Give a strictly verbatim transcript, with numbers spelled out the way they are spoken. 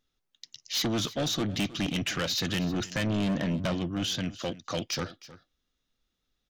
She was also deeply interested in Ruthenian and Belarusian folk culture.